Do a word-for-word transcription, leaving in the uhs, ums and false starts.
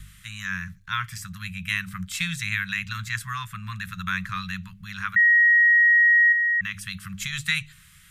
the uh, Artist of the Week again from Tuesday here in Late Lunch. Yes, we're off on Monday for the bank holiday, but we'll have it next week from Tuesday.